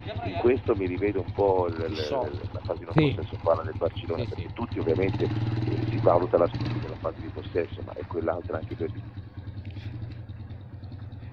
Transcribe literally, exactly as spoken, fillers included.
In questo mi rivede un po' l- l- so. la fase di non sì. possesso parla del Barcellona, sì, perché sì. tutti ovviamente eh, si valuta l'aspetto della fase di possesso, ma è quell'altra anche per